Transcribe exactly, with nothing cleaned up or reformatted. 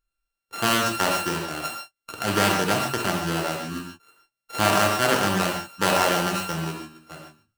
پنج هفته است. اگر به دستتان بیاوری تا آخر عمرت با آرامش زندگی کنی.